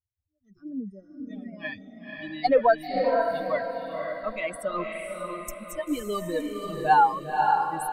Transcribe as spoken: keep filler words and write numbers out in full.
I'm gonna do it. Yeah. And it works. It works. Okay, so tell me a little bit about uh, this